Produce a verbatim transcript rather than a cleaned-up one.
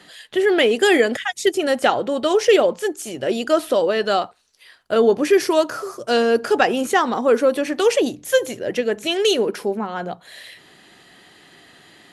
就是每一个人看事情的角度都是有自己的一个所谓的，呃，我不是说刻呃刻板印象嘛，或者说就是都是以自己的这个经历为出发的。